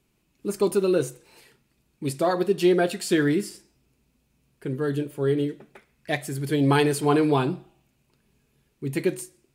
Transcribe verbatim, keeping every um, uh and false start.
Let's go to the list. We start with the geometric series, convergent for any x's between minus one and one. We took its